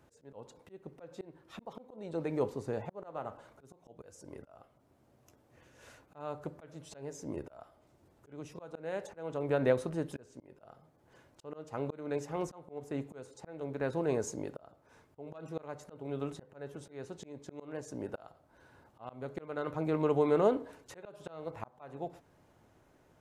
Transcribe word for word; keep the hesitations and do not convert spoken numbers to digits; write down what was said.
어차피 급발진 한, 한 건도 인정된 게 없어서요. 해보나 마나. 그래서 거부했습니다. 아, 급발진 주장했습니다. 그리고 휴가 전에 차량을 정비한 내역서도 제출했습니다. 저는 장거리 운행 상상공업소 입구에서 차량 정비를 해서 운행했습니다. 동반 휴가를 같이 있던 동료들도 재판에 출석해서 증, 증언을 했습니다. 아, 몇 개월 만에 하는 판결문을 보면은 제가 주장한 건 다 빠지고